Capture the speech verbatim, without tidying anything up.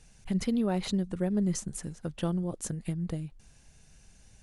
Continuation of the reminiscences of John Watson, M D